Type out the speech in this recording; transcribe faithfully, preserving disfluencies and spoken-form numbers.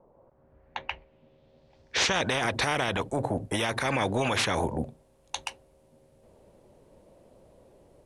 sha ɗaya a tara da uku ya kama goma sha hudu.